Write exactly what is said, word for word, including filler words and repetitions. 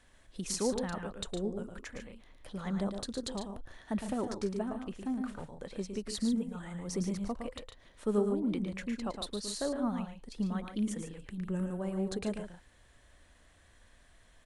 He sought out a tall oak tree, climbed up to the top, and felt devoutly thankful that his big smoothing iron was in his pocket, for the wind in the treetops was so high that he might easily have been blown away altogether.